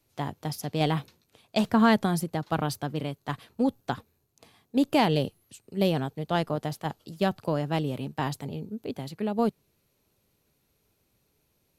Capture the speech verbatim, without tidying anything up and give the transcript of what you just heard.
että tässä vielä ehkä haetaan sitä parasta virettä, mutta mikäli Leijonat nyt aikoo tästä jatkoon ja välieriin päästä, niin pitäisi kyllä voittaa.